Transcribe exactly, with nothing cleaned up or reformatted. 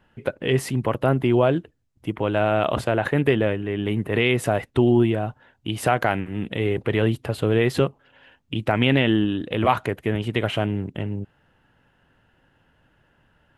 ta- es importante igual, tipo la, o sea, la gente le, le- le interesa, estudia y sacan eh, periodistas sobre eso. Y también el, el básquet, que me dijiste que allá en, en